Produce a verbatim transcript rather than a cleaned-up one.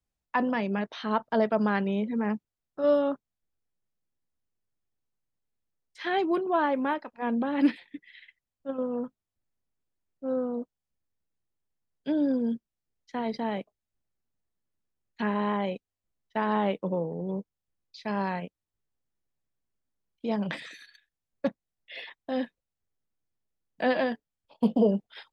อันใหม่มาพับอะไรประมาณนี้ใช่ไหมเออใช่วุ่นวายมากกับงานบ้านเออเอออืมใช่ใช่ใช่ใช่โอ้โหใช่เที่ยงเออเออเออโอ้โห